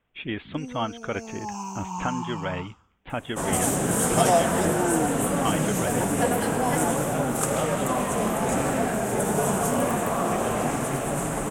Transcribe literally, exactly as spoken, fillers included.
She is sometimes credited as Tanja Ray, Taja Ria, Taja Ray.